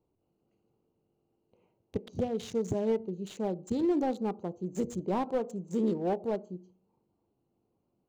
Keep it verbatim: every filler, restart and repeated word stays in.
Так я еще за это еще отдельно должна платить, за тебя платить, за него платить.